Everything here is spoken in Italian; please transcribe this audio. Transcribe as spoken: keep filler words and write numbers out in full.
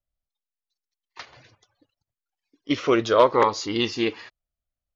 Il fuorigioco, sì, sì.